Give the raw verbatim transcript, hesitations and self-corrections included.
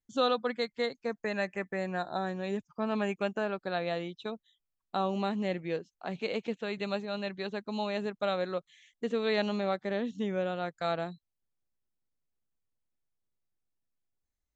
solo porque qué, qué pena, qué pena. Ay, no, y después cuando me di cuenta de lo que le había dicho, aún más nervios. Ay, es que, es que estoy demasiado nerviosa, ¿cómo voy a hacer para verlo? De seguro ya no me va a querer ni ver a la cara.